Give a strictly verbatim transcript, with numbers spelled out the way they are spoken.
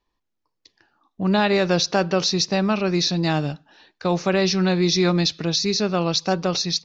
Una àrea d'estat del sistema redissenyada, que ofereix una visió més precisa de l'estat del sistema.